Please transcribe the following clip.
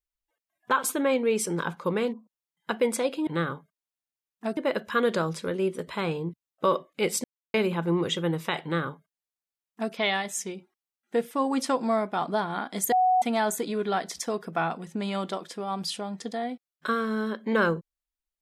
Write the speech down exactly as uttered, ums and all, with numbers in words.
That's the main reason that I've come in. I've been taking it now. I took a bit of Panadol to relieve the pain, but it's not really having much of an effect now. Okay, I see. Before we talk more about that, is there anything else that you would like to talk about with me or Doctor Armstrong today? Uh, no.